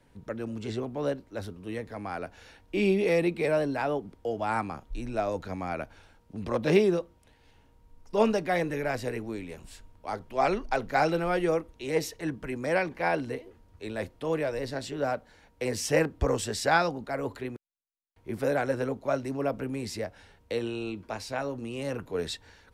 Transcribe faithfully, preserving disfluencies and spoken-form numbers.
perdió muchísimo poder, la sustituye Kamala. Y Eric era del lado Obama y del lado Kamala. Un protegido. ¿Dónde cae en desgracia Eric Williams? Actual alcalde de Nueva York, y es el primer alcalde en la historia de esa ciudad en ser procesado con cargos criminales y federales, de lo cual dimos la primicia el pasado miércoles,